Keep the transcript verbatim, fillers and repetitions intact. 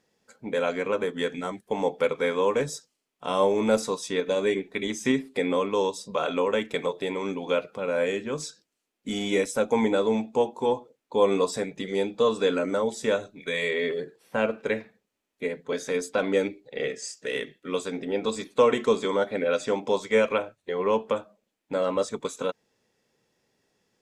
de la guerra de Vietnam como perdedores a una sociedad en crisis que no los valora y que no tiene un lugar para ellos. Y está combinado un poco con los sentimientos de la náusea de Sartre, que pues es también este, los sentimientos históricos de una generación posguerra en Europa, nada más que pues